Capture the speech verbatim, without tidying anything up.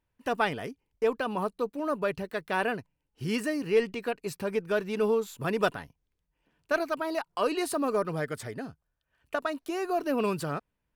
तपाईँलाई एउटा महत्त्वपूर्ण बैठकका कारण हिजै रेल टिकट स्थगित गरिदिनुहोस् भनी बताएँ, तर तपाईँले अहिलेसम्म गर्नुभएको छैन। तपाईँ के गर्दै हुनुहुन्छ, हँ?